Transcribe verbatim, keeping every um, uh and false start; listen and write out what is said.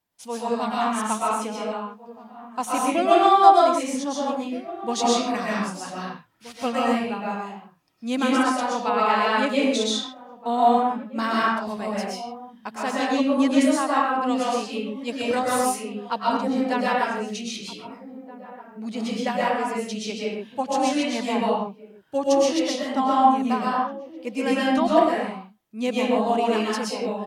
svojho Pána Spasiteľa a si plnohodnotný služobník Božieho kráľovstva. V plnej výbave. Nemáš sa čo báť, nevieš. On má odpoveď. Ak sa niekto nedostáva múdrosti, nech prosí a bude mu daná bez výčitek. Bude ti daná bez výčitek. Počuješ nebo, počuješ ten tón neba, kedy len dobré nebo hovorí na tebe.